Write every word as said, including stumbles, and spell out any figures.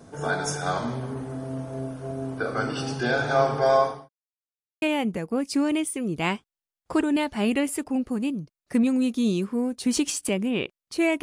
meines Herrn, der aber nicht der Herr war. 해야 한다고 조언했습니다. 코로나 바이러스 공포는 금융위기 이후 주식시장을 최악의